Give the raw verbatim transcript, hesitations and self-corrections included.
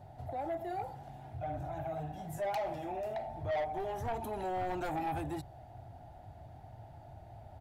Quoi, Mathéo? On est en train de faire des pizzas au Léon. Bah bonjour tout le monde, vous m'en faites des...